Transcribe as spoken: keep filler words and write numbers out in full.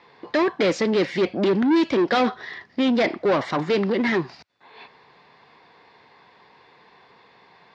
tốt để doanh nghiệp Việt biến nguy thành công, ghi nhận của phóng viên Nguyễn Hằng.